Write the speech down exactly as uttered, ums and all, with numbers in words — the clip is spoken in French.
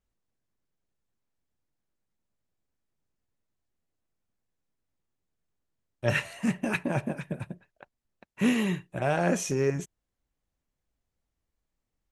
Ah, c'est